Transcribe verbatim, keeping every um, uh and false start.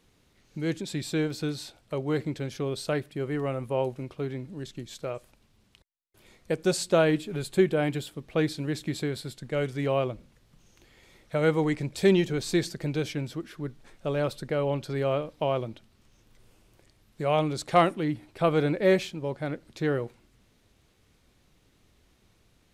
Emergency services are working to ensure the safety of everyone involved, including rescue staff. At this stage, it is too dangerous for police and rescue services to go to the island. However, we continue to assess the conditions which would allow us to go onto the island. The island is currently covered in ash and volcanic material.